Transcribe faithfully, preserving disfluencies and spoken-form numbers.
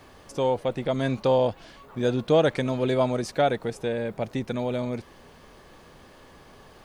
Questo faticamento di adduttore che non volevamo rischiare, queste partite non volevamo rischiare.